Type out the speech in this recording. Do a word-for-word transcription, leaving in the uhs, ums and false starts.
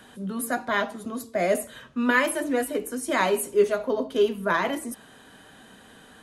dos sapatos nos pés, mas nas minhas redes sociais eu já coloquei várias